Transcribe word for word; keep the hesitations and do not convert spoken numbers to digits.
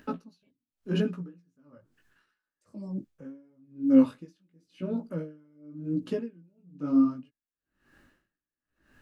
Attention. Eugène Poubelle, c'est ça, ouais. Trop marrant. Euh, alors, question, question. Euh, quel est le nom d'un...